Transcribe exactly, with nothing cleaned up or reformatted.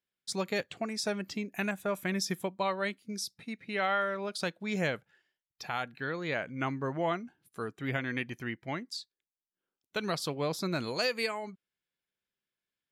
Let's look at twenty seventeen N F L Fantasy Football Rankings. P P R looks like we have Todd Gurley at number one for three hundred eighty-three points. Then Russell Wilson, then Le'Veon